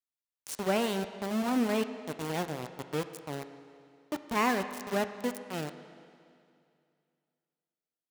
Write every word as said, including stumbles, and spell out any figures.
Swaying from one leg to the other of the big boat, the parrot swept his head.